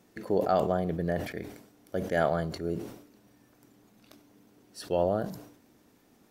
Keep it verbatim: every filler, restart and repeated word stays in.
cool outline to Benetric, like the outline to it. Swalot.